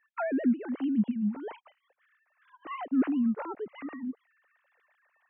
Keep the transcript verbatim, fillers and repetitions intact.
I remember your name again, Bullet. I had money in Papa's hands.